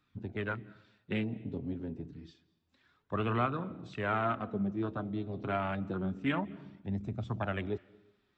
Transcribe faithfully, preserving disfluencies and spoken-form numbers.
Antequera en dos mil veintitrés. Por otro lado, se ha acometido también otra intervención, en este caso para la Iglesia